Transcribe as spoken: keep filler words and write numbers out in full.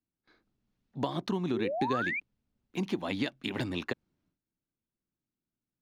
ബാത്റൂമിൽ ഒരു എട്ടുകാലി. എനിക്ക് വയ്യ ഇവിടെ നിൽക്കാൻ.